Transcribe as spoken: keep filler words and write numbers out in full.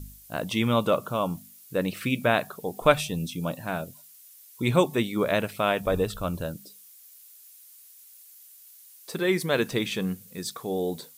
at gmail dot com with any feedback or questions you might have. We hope that you were edified by this content. Today's meditation is called